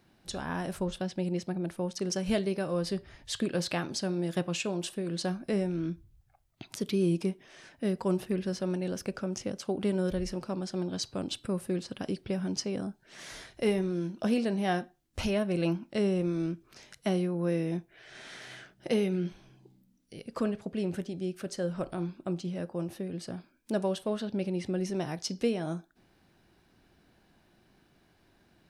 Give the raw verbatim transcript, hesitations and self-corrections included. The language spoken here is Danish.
af forsvarsmekanismer, kan man forestille sig. Her ligger også skyld og skam som reparationsfølelser. Øhm, så det er ikke øh, grundfølelser, som man ellers skal komme til at tro. Det er noget, der ligesom kommer som en respons på følelser, der ikke bliver håndteret. Øhm, og hele den her pærevælling øhm, er jo øh, øh, kun et problem, fordi vi ikke får taget hånd om, om de her grundfølelser. Når vores forsvarsmekanismer ligesom er aktiveret,